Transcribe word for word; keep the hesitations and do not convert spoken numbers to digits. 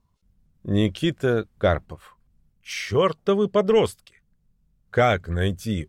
Никита Карпов. Чёртовы подростки! Как найти